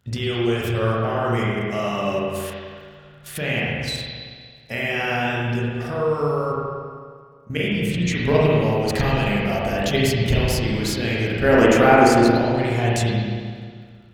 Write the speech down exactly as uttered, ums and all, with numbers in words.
deal with her army of fans. And her maybe future brother-in-law was commenting about that. Jason Kelce was saying that apparently Travis has already had to